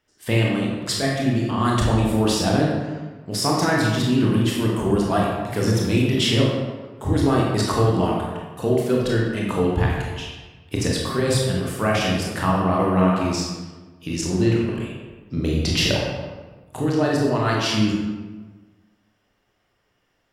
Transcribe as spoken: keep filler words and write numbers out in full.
family, expect you to be on twenty-four seven, well, sometimes you just need to reach for a Coors Light because it's made to chill. Coors Light is cold lagered, cold filtered, and cold packaged. It's as crisp and refreshing as the Colorado Rockies. It is literally made to chill. Coors Light is the one I choose